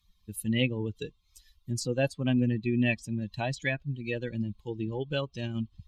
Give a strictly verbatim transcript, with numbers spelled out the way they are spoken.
to finagle with it. And so that's what I'm going to do next. I'm going to tie strap them together and then pull the old belt down